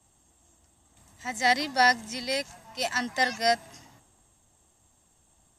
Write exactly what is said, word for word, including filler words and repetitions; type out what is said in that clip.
हजारीबाग जिले के अंतर्गत